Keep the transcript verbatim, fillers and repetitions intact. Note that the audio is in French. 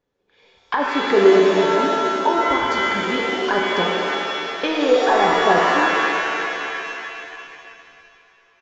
à ce que l'individu en particulier attend et à la façon